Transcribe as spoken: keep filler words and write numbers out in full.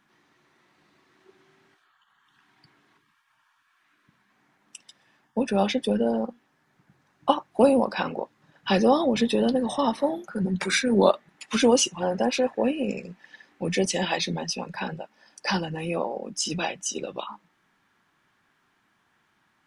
我主要是觉得，哦，火影我看过，海贼王我是觉得那个画风可能不是我不是我喜欢的，但是火影我之前还是蛮喜欢看的，看了能有几百集了吧。